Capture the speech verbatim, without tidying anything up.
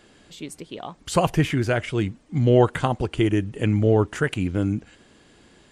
tissues to heal. Soft tissue is actually more complicated and more tricky than